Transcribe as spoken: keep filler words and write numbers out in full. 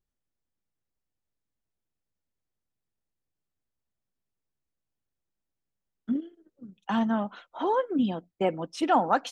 うん、あの、本によってもちろんわき